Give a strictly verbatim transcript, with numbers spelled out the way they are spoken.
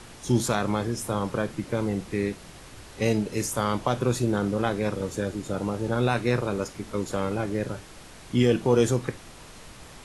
sus armas estaban prácticamente, en, estaban patrocinando la guerra, o sea, sus armas eran la guerra, las que causaban la guerra, y él por eso